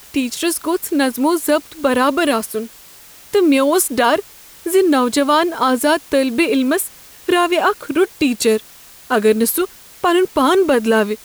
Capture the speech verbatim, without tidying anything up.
ٹیچرس گوٚژھ نظم و ضبط برابر آسن، تہٕ مےٚ اوس ڈر ز نوجوان آزاد طٲلبہ علمس راوِ اکھ رُت ٹیچر اگر نہٕ سُہ پنن پان بدلاو۔